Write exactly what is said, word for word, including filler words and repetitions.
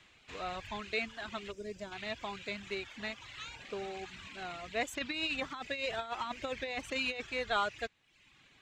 Fountain हम लोगों ने जाना है, फाउंटेन देखना है। तो वैसे भी यहाँ पे आमतौर पे ऐसे ही है कि रात का